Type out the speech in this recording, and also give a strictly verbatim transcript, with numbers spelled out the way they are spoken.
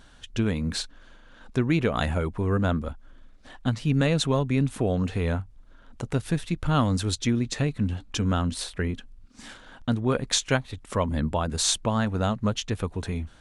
doings, the reader, I hope, will remember, and he may as well be informed here, that the fifty pounds was duly taken to Mount Street, and were extracted from him by the spy without much difficulty,